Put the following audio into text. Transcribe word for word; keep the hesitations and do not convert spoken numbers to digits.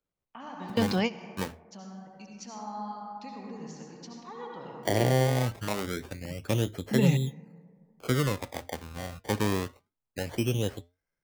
아 몇 년도에? 네. 저는 이천 되게 오래됐어요. 이천팔 년도에요. 어 얼마 오래됐었네요. 저는 그 네. 태국 태국을 갔다 왔거든요. 저도 네 디즈니에서